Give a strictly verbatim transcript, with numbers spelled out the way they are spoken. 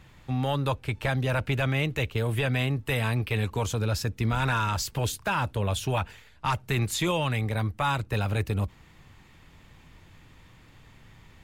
Un mondo che cambia rapidamente e che ovviamente anche nel corso della settimana ha spostato la sua attenzione in gran parte, l'avrete notato